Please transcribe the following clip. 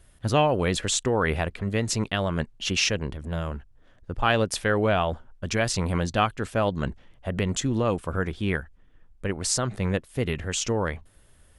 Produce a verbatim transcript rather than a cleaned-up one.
As always, her story had a convincing element she shouldn't have known. The pilot's farewell, addressing him as Doctor Feldman, had been too low for her to hear, but it was something that fitted her story.